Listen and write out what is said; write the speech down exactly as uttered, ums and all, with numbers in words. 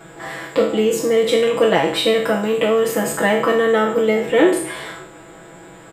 तो प्लीज़ मेरे चैनल को लाइक शेयर कमेंट और सब्सक्राइब करना ना भूलें फ्रेंड्स।